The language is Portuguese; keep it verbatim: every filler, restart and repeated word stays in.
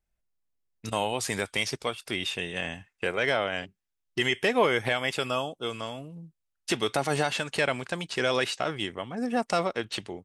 Nossa, ainda tem esse plot twist aí, é. Que é legal, é. E me pegou, eu realmente eu não, eu não. Tipo, eu tava já achando que era muita mentira ela estar viva, mas eu já tava, eu, tipo,